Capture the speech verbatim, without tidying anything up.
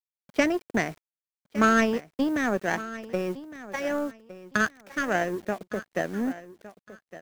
Jenny Smith. My email address is sales at caro dot systems.